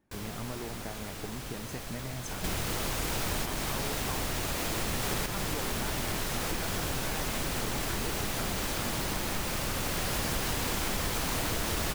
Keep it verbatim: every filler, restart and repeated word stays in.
เนี่ยเอามารวมกันเนี่ยผมเขียนเสร็จแน่ๆสามเอาเอาภาพรวมได้ที่เราทำได้